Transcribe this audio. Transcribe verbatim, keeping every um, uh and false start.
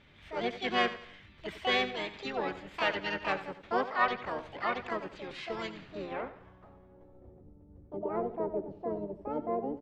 So if you have the same uh, keywords inside the meta tags of both articles, the article that you're showing here and the article that is showing in the side heading,